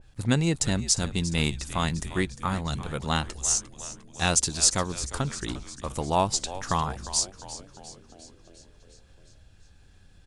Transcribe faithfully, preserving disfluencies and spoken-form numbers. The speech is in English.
As many attempts have been made to find the great island of Atlantis, as to discover the country of the lost tribes.